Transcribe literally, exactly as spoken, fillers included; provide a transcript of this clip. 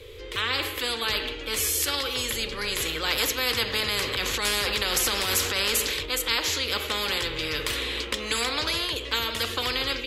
I feel like it's so easy breezy. Like, it's better than being in, in front of, you know, someone's face. It's actually a phone interview. Normally, um, the phone interview